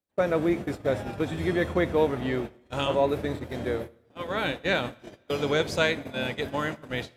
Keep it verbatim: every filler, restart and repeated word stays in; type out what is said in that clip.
spend a week discussing this, but should you give you a quick overview uh-huh. of all the things you can do? All right, yeah. Go to the website and uh, get more information.